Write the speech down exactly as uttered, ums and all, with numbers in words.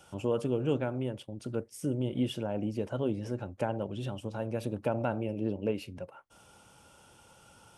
我说这个热干面从这个字面意思来理解，它都已经是很干的，我就想说它应该是个干拌面这种类型的吧。